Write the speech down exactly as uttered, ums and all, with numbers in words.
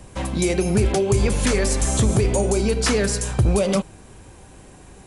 Yeah, to whip away your fears, to whip away your tears when you're